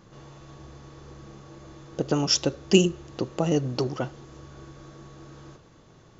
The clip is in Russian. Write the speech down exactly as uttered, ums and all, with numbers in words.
потому что ты тупая дура